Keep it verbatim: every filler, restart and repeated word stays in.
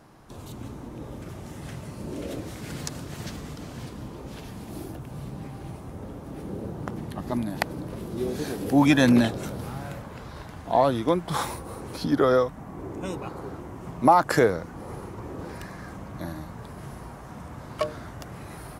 아깝네. 보기로 했네. 아, 이건 또 길어요. 마크. 마크. 네.